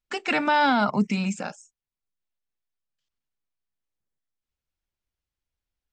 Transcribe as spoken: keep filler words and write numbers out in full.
¿Qué crema utilizas?